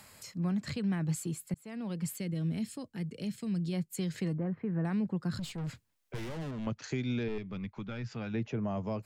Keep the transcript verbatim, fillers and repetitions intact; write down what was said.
בואו נתחיל מהבסיס. תעשה לנו רגע סדר, מאיפה עד איפה מגיע ציר פילדלפי ולמה הוא כל כך חשוב? היום הוא מתחיל בנקודה הישראלית של מעבר